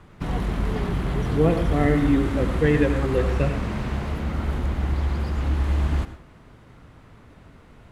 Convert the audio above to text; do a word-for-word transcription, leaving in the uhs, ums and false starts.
What are you afraid of, Alyssa?